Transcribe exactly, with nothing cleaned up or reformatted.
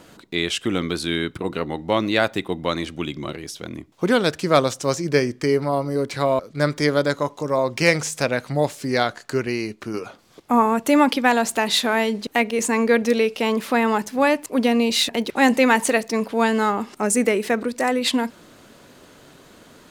és különböző programokban, játékokban és bulikban részt venni. Hogyan lett kiválasztva az idei téma, ami, hogyha nem tévedek, akkor a gangsterek, maffiák köré épül? A téma kiválasztása egy egészen gördülékeny folyamat volt, ugyanis egy olyan témát szerettünk volna az idei Februtálisnak,